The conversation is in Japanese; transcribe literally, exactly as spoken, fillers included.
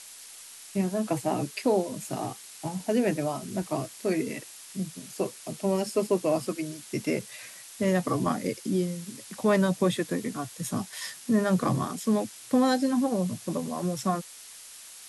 いや、なんかさ、今日さ、あ、初めては、なんかトイレ、うんそう、友達と外遊びに行ってて、で、なんかまあ、え、家、公園の公衆トイレがあってさ、で、なんかまあ、その友達の方の子供はもうさん